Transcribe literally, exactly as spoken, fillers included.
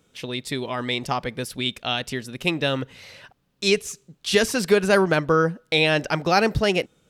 actually to our main topic this week, uh, Tears of the Kingdom. It's just as good as I remember, and I'm glad I'm playing it